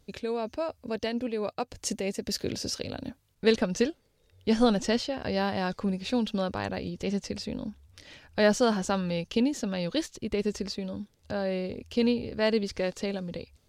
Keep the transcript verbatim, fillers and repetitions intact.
blive klogere på, hvordan du lever op til databeskyttelsesreglerne. Velkommen til. Jeg hedder Natasha, og jeg er kommunikationsmedarbejder i Datatilsynet. Og jeg sidder her sammen med Kenny, som er jurist i Datatilsynet. Og øh, Kenny, hvad er det, vi skal tale om i dag?